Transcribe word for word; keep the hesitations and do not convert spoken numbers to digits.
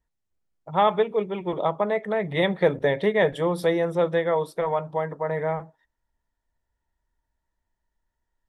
हाँ बिल्कुल बिल्कुल, अपन एक ना गेम खेलते हैं, ठीक है? जो सही आंसर देगा उसका वन पॉइंट पड़ेगा।